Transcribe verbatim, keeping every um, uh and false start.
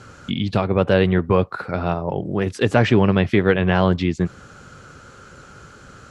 You talk about that in your book. Uh, it's, it's actually one of my favorite analogies. And